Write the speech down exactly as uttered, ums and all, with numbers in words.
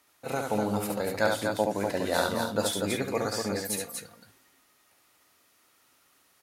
Terra come una fatalità sul popolo italiano da subire con rassegnazione.